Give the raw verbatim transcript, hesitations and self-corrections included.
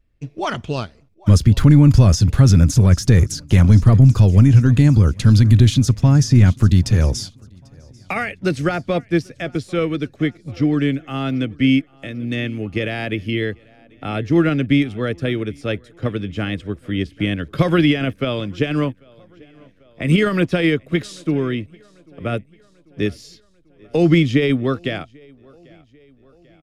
What a play. Must be twenty-one plus and present in select states. Gambling problem? Call one eight hundred gambler. Terms and conditions apply. See app for details. All right, let's wrap up this episode with a quick Jordan on the Beat, and then we'll get out of here. Uh, Jordan on the Beat is where I tell you what it's like to cover the Giants, work for E S P N, or cover the N F L in general. And here I'm going to tell you a quick story about this O B J workout.